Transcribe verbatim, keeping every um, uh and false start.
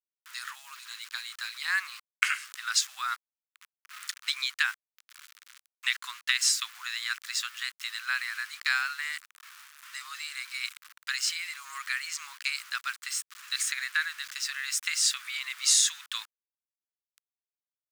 del ruolo di radicali italiani e la sua dignità nel contesto pure degli altri soggetti dell'area radicale, devo dire che presiedere un organismo che da parte del segretario e del tesoriere stesso viene vissuto